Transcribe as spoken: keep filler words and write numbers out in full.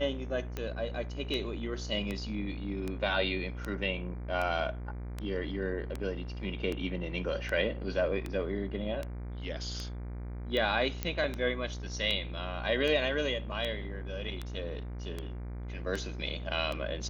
saying you'd like to, I, I take it what you were saying is you, you value improving uh, your your ability to communicate even in English, right? Was that what, is that what you were getting at? Yes. Yeah, I think I'm very much the same. Uh, I really and I really admire your ability to to converse with me, um, and